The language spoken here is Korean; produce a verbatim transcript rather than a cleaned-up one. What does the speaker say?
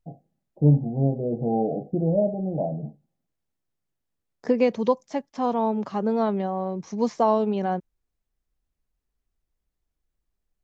그런 부분에 대해서 어필을 해야 되는 거 아니야? 그게 도덕책처럼 가능하면 부부싸움이란